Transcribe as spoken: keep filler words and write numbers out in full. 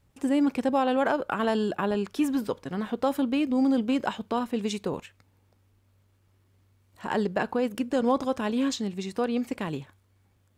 زي ما كتبوا على الورقه على على الكيس بالظبط، ان انا احطها في البيض ومن البيض احطها في الفيجيتار. هقلب بقى كويس جدا واضغط عليها عشان الفيجيتار يمسك عليها.